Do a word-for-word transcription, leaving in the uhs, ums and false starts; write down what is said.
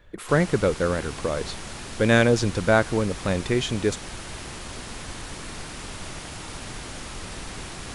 frank about their enterprise. Bananas and tobacco in the plantation district.